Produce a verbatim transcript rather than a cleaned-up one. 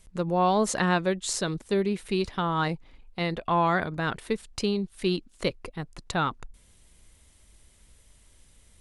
The walls average some thirty feet high and are about fifteen feet thick at the top.